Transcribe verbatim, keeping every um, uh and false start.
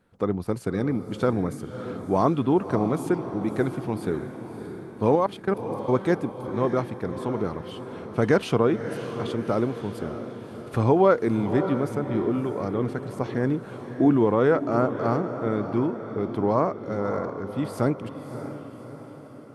طالب مسلسل يعني بيشتغل ممثل، وعنده دور كممثل وبيتكلم فيه فرنساوي. فهو ما بيعرفش يتكلم، هو كاتب ان هو بيعرف يتكلم بس هو ما بيعرفش. فجاب شرايط عشان تعلمه فرنساوي. فهو الفيديو مثلا بيقول له، آه، لو انا فاكر صح يعني، قول ورايا اه اه دو تروا اه في سانك.